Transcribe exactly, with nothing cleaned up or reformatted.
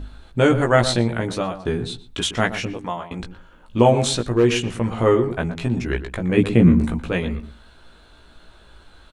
No harassing anxieties, distraction of mind, long separation from home and kindred can make him complain.